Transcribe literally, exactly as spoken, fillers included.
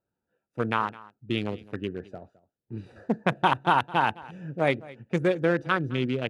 For not being able to forgive yourself. Like, 'cause there there are times maybe, like,